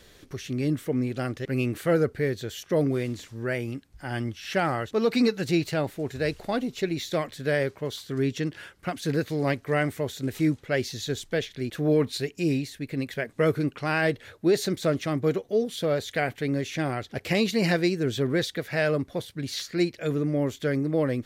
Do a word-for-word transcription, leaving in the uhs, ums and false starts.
pushing in from the Atlantic, bringing further periods of strong winds, rain and showers. But looking at the detail for today, quite a chilly start today across the region, perhaps a little like ground frost in a few places, especially towards the east. We can expect broken cloud with some sunshine, but also a scattering of showers. Occasionally heavy, there's a risk of hail and possibly sleet over the moors during the morning,